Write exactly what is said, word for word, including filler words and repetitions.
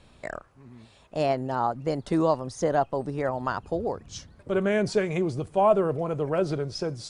Mm-hmm. And uh, then two of them sit up over here on my porch. But a man saying he was the father of one of the residents said